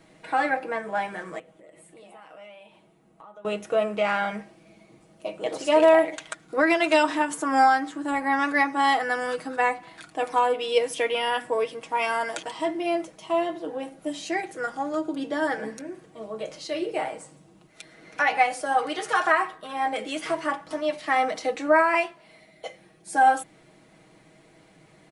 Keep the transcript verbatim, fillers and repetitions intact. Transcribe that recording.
Probably recommend laying them like this. Yeah. That way all the weight's going down. Get together. We're gonna go have some lunch with our grandma and grandpa, and then when we come back, they'll probably be sturdy enough where we can try on the headband tabs with the shirts, and the whole look will be done. Mm-hmm. And we'll get to show you guys. Alright guys, so we just got back, and these have had plenty of time to dry. So